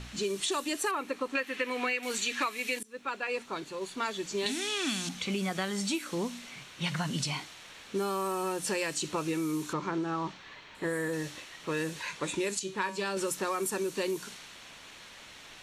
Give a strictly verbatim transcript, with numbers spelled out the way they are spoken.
dzień. Przyobiecałam te kotlety temu mojemu zdzichowi, więc wypada je w końcu usmażyć, nie? Mm, czyli nadal zdzichu. Jak wam idzie? No, co ja ci powiem, kochana, yy, po, po śmierci Tadzia zostałam samiuteńko.